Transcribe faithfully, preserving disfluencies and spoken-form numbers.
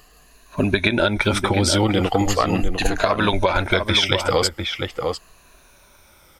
Von Beginn an griff Korrosion den Rumpf an. Die Verkabelung war handwerklich schlecht aus.